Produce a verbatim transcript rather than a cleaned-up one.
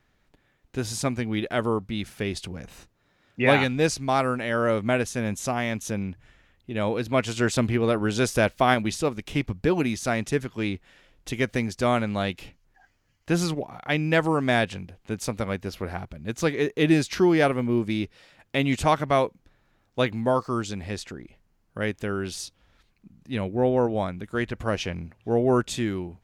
this is something we'd ever be faced with. Yeah. Like in this modern era of medicine and science, and, you know, as much as there's some people that resist that, fine, we still have the capability scientifically to get things done. And like, this is why I never imagined that something like this would happen. It's like, it, it is truly out of a movie. And you talk about like markers in history, right? There's, you know, World War One, the Great Depression, World War Two,